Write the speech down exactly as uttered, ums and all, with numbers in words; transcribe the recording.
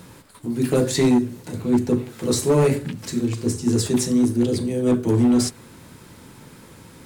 Obvykle při takovýchto proslovech příležitosti zasvěcení zdůrazňujeme povinnost